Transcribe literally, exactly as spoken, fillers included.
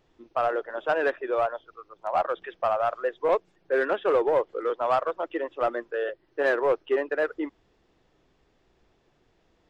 para lo que nos han elegido a nosotros los navarros, que es para darles voz, pero no solo voz. Los navarros no quieren solamente tener voz, quieren tener